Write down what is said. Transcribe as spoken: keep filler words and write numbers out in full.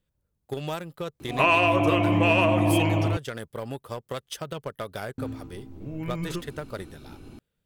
କୁମାରଙ୍କ ତିନି ସିନେମାର ଜଣେ ପ୍ରମୁଖ ପ୍ରଚ୍ଛଦପଟ ଗାୟକ ଭାବେ ପ୍ରତିଷ୍ଠିତ କରିଦେଲା।